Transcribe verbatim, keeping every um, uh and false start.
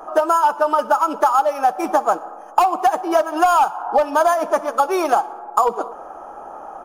السماء كما زعمت علينا كسفا، أو تأتي بالله والملائكة قبيلا، أو